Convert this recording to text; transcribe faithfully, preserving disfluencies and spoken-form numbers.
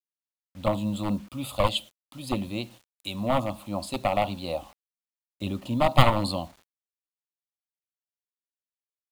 dans une zone plus fraîche, plus élevée et moins influencée par la rivière. Et le climat, parlons-en.